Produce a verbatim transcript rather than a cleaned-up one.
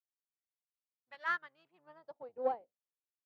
เบลล่ามานี่พิมพ์ว่าน่าจะคุยด้วย